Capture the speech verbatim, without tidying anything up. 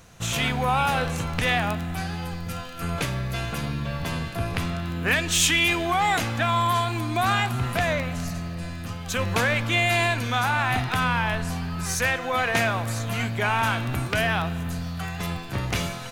She was deaf, then she worked on my face till breaking my eyes. Said, what else you got left?